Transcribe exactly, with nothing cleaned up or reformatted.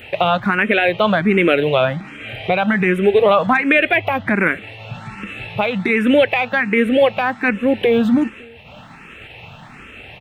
आ, खाना खिला देता हूँ, मैं भी नहीं मर दूंगा भाई। मैंने अपने डेज़मो को थोड़ा, भाई मेरे पे अटैक कर रहा है भाई, डेज़मो अटैक कर, डेज़मो अटैक कर ब्रो, डेज़मो